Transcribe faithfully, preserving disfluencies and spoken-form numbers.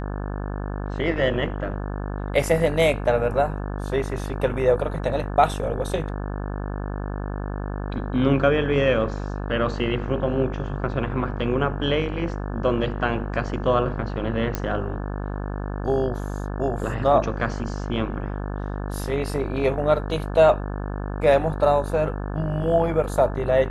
Sí, de Néctar. Ese es de Néctar, ¿verdad? Sí, sí, sí, que el video creo que está en el espacio o algo así. Nunca vi el video, pero sí disfruto mucho sus canciones. Es más, tengo una playlist donde están casi todas las canciones de ese álbum. Uf, uf, Las no. escucho casi siempre. Sí, sí, y es un artista que ha demostrado ser muy versátil. Ha